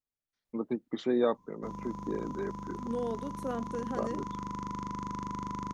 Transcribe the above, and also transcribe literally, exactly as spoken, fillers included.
Da pek bir şey yapmıyor. Ben Türkiye'de yapıyorum Ne oldu? Trump'ta hani sadece.